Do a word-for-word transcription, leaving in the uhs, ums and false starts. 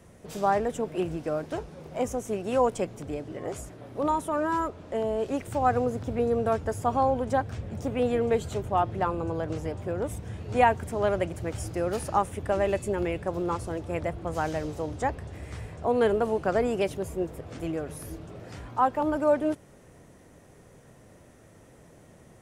itibariyle çok ilgi gördü. Esas ilgiyi o çekti diyebiliriz. Bundan sonra e, ilk fuarımız iki bin yirmi dört'te saha olacak. iki bin yirmi beş için fuar planlamalarımızı yapıyoruz. Diğer kıtalara da gitmek istiyoruz. Afrika ve Latin Amerika bundan sonraki hedef pazarlarımız olacak. Onların da bu kadar iyi geçmesini diliyoruz. Arkamda gördüğünüz